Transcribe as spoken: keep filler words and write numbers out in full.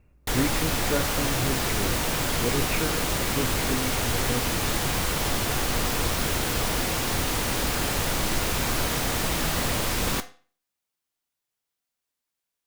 Reconstructing History, Literature, History, and Ethics.